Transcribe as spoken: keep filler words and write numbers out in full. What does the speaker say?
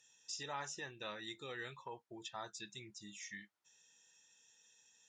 希拉县的一个人口普查指定地区。